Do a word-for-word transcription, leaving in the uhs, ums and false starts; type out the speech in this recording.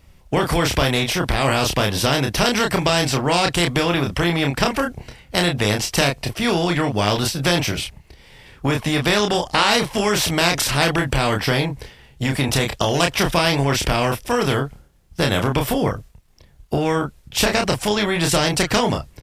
Workhorse by nature, powerhouse by design, the Tundra combines the raw capability with premium comfort and advanced tech to fuel your wildest adventures. With the available iForce Max hybrid powertrain, you can take electrifying horsepower further than ever before. Or check out the fully redesigned Tacoma,